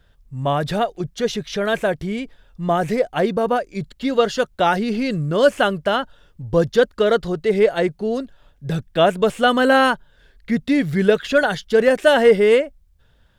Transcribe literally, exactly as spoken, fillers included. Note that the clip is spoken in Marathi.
माझ्या उच्च शिक्षणासाठी माझे आई बाबा इतकी वर्ष काहीही न सांगता बचत करत होते हे ऐकून धक्काच बसला मला. किती विलक्षण आश्चर्याचं आहे हे.